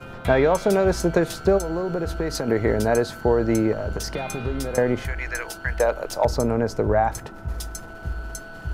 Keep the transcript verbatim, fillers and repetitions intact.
Now you also notice that there's still a little bit of space under here, and that is for the, uh, the scaffolding that I already showed you that it will print out. That's also known as the raft.